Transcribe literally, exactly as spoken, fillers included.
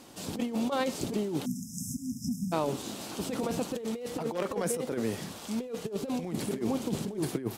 frio, mais frio. Você começa a tremer, tremer Agora tremer. começa a tremer. Meu Deus, é muito, muito frio, frio. Muito frio. Muito frio.